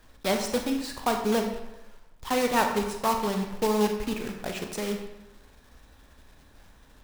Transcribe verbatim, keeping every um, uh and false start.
Yes, the face is quite limp, tired out with throttling poor old Peter, I should say.